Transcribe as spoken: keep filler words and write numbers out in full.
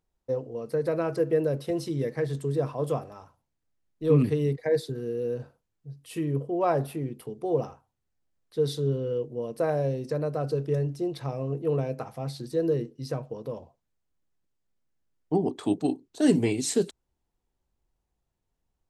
呃我在加拿大这边的天气也开始逐渐好转了，又可嗯，以开始去户外去徒步了。这是我在加拿大这边经常用来打发时间的一项活动。哦，徒步，这里每一次